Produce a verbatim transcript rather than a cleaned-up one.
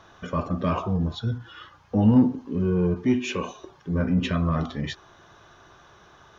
Təsərrüfatın daxil olması onun bir çox imkanlarını genişləndirir.